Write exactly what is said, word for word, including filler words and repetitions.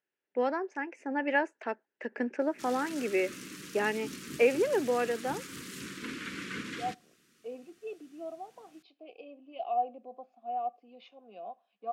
Bu adam sanki sana biraz tak takıntılı falan gibi. Yani evli mi bu arada? Ya, evli diye biliyorum ama hiç de evli, aile babası hayatı yaşamıyor. Ya